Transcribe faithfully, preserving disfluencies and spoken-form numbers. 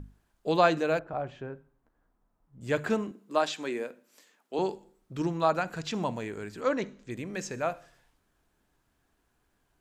olaylara karşı yakınlaşmayı, o durumlardan kaçınmamayı öğretir. Örnek vereyim, mesela